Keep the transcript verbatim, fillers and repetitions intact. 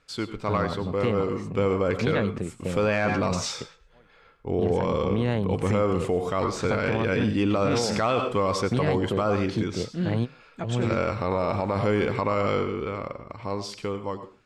supertalang som ja, behöver, behöver verkligen förädlas och, och behöver få chanser. Jag, jag gillar skarpt vad jag har sett av August Berg hittills. Mm. Absolut. Han har, han har höj, han har, hans kurva